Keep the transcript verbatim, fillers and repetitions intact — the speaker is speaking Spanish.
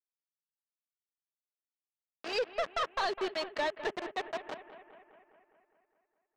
Sí, me encanta.